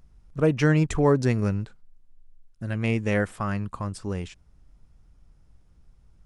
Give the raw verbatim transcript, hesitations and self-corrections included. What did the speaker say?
But I journeyed towards England, and I may there find consolation.